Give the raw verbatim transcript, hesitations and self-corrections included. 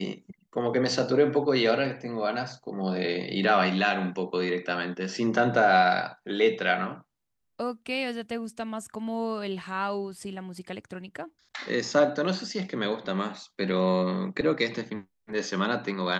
Y como que me saturé un poco y ahora tengo ganas como de ir a bailar un poco directamente, sin tanta letra, ¿no? Ok, o sea, ¿te gusta más como el house y la música electrónica? Exacto, no sé si es que me gusta más, pero creo que este fin de semana tengo ganas